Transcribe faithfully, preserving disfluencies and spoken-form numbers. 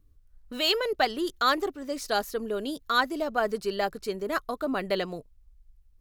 వేమన్పల్లి ఆంధ్ర ప్రదేశ్ రాష్ట్రంలోని ఆదిలాబాదు జిల్లాకు చెందిన ఒక మండలము.